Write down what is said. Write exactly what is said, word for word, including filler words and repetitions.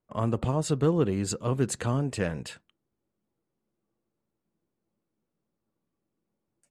on the possibilities of its content.